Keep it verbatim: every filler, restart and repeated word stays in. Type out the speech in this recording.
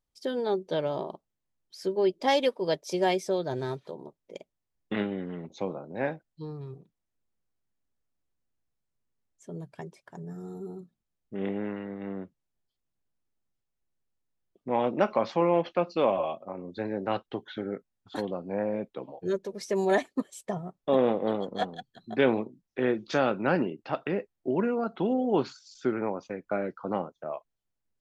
人になったら、すごい体力が違いそうだなと思って。うん、そうだね。うん。そんな感じかな。うーん。まあ、なんかそのふたつは、あの、全然納得する。そうだねと思う。納得してもらいました。うんうんうん。でも、え、じゃあ何た、え、俺はどうするのが正解かなじゃあ。